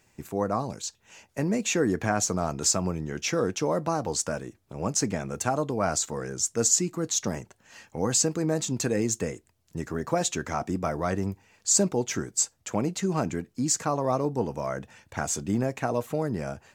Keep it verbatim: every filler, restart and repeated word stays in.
four dollars. And make sure you pass it on to someone in your church or Bible study. And once again, the title to ask for is The Secret Strength, or simply mention today's date. You can request your copy by writing Simple Truths, twenty-two hundred East Colorado Boulevard, Pasadena, California,